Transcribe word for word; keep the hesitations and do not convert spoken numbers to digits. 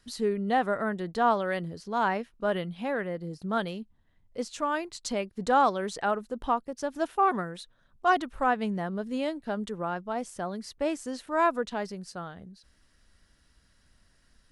who never earned a dollar in his life but inherited his money, is trying to take the dollars out of the pockets of the farmers by depriving them of the income derived by selling spaces for advertising signs.